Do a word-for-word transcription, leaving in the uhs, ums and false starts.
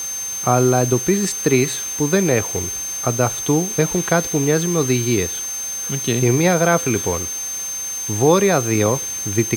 αλλά εντοπίζεις τρεις που δεν έχουν. Ανταυτού έχουν κάτι που μοιάζει με οδηγίες. Okay. Η μία γράφει λοιπόν: Βόρεια δύο, Δυτικά